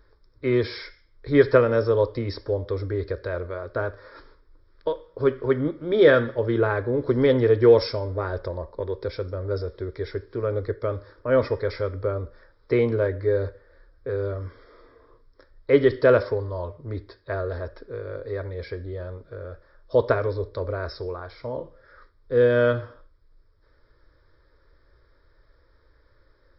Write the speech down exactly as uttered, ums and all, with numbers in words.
és hirtelen ezzel a tíz pontos béketervvel. Tehát, hogy, hogy milyen a világunk, hogy mennyire gyorsan váltanak adott esetben vezetők, és hogy tulajdonképpen nagyon sok esetben tényleg egy-egy telefonnal mit el lehet érni, és egy ilyen határozottabb rászólással.